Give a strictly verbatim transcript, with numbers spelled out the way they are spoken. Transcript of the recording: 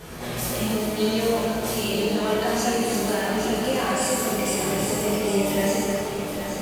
Es un niño que no alcanza a disfrutar, que hace porque siempre se le pide clases.